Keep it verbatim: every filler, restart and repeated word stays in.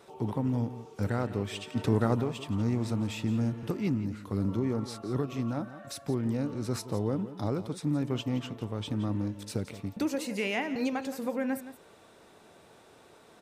ogromną radość i tą radość my ją zanosimy do innych, kolędując rodzina wspólnie ze stołem, ale to co najważniejsze to właśnie mamy w cerkwi. Dużo się dzieje, nie ma czasu w ogóle na